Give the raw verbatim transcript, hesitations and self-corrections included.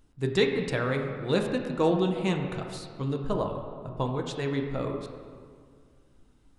The dignitary lifted the golden handcuffs from the pillow upon which they reposed.